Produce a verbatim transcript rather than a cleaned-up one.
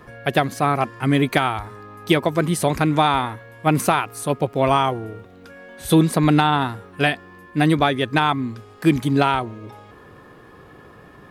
ประจำสหรัฐอเมริกาเกี่ยวกับวันที่สองธันวาคมวันศาสตร์สปป.ลาวศูนย์สัมมนาและนโยบายเวียดนามกลืนกินลาว